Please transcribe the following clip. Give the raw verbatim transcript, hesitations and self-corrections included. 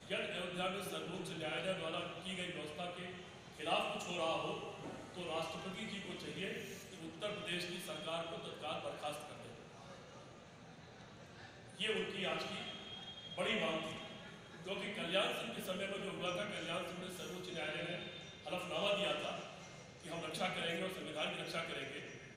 यदि अयोध्या में सर्वोच्च न्यायालय द्वारा की गई व्यवस्था के खिलाफ कुछ हो रहा हो तो राष्ट्रपति जी को चाहिए कि उत्तर प्रदेश की सरकार को तत्काल बर्खास्त कर दें। ये उनकी आज की बड़ी मांग थी, क्योंकि कल्याण सिंह के समय में जो हुआ था, कल्याण सिंह ने सर्वोच्च न्यायालय ने हलफनामा दिया था कि हम रक्षा करेंगे और संविधान की रक्षा करेंगे।